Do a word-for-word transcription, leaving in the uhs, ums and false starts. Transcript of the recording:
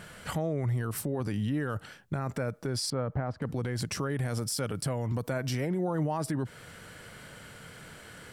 tone here for the year. Not that this uh, past couple of days of trade hasn't set a tone, but that January W A S D report